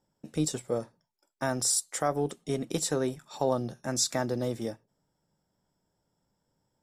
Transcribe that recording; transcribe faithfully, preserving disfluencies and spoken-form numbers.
Saint Petersburg, and travelled in Italy, Holland and Scandinavia.